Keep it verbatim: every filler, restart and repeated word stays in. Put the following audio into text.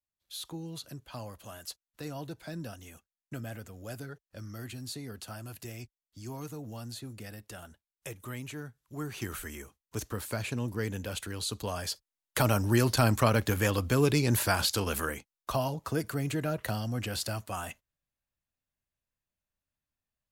Schools and power plants, they all depend on you. No matter the weather, emergency, or time of day, you're the ones who get it done. At Grainger, we're here for you with professional-grade industrial supplies. Count on real-time product availability and fast delivery. Call, click Grainger dot com, or just stop by.